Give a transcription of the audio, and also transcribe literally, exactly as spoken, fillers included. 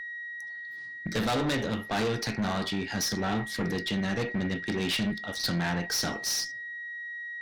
Development of biotechnology has allowed for the genetic manipulation of somatic cells.